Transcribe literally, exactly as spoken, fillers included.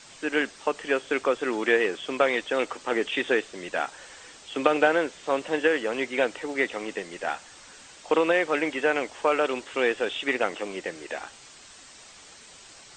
를 퍼뜨렸을 것을 우려해 순방 일정을 급하게 취소했습니다. 순방단은 성탄절 연휴 기간 태국에 격리됩니다. 코로나에 걸린 기자는 쿠알라룸푸르에서 십 일간 격리됩니다.